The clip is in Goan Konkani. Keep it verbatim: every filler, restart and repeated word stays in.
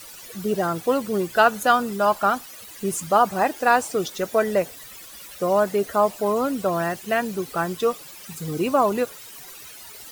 भिरांकूळ भुंयकाप जावन लोकांक हिसबाभायर त्रास सोंसचे पडले. तो देखाव पळोवन दोळ्यांतल्यान दुकांच्यो झरी व्हांवल्यो.